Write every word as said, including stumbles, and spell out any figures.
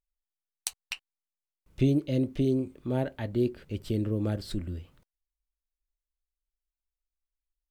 Piny en piny mar adek e chenro mar sulwe.